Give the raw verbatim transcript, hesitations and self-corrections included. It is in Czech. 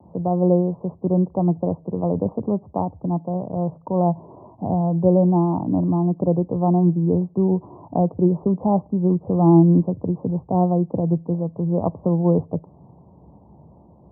se bavili se studentkami, které studovaly deset let zpátky na té škole, byli na normálně kreditovaném výjezdu, který je součástí vyučování, za který se dostávají kredity za to, že absolvuje tak